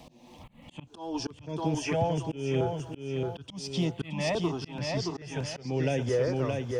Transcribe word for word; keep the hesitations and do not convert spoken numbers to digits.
Ce temps où je prends conscience de, de, de tout ce qui est ténèbres, j'ai insisté sur ce mot-là hier,